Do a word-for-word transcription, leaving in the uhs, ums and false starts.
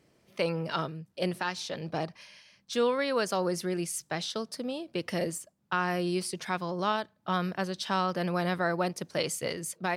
thing um, in fashion, but jewelry was always really special to me because I used to travel a lot um, as a child, and whenever I went to places, my